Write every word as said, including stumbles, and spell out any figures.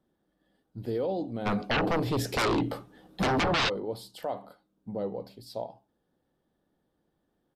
The old man opened his cape, and the boy was struck by what he saw.